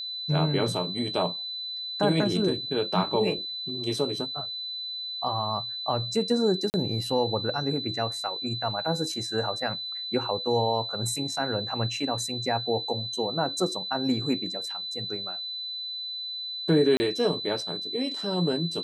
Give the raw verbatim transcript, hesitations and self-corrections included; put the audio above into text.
啊，比较嗯，少遇到，因为你这但但是个打工，因为嗯你说你说，呃啊啊，就就是就是你说我的案例会比较少遇到嘛，但是其实好像有好多可能新山人他们去到新加坡工作，那这种案例会比较常见，对吗？对对对，这种比较常见，因为他们怎